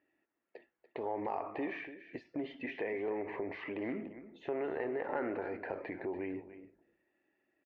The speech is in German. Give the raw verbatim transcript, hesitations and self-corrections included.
Traumatisch ist nicht die Steigerung von schlimm, sondern eine andere Kategorie.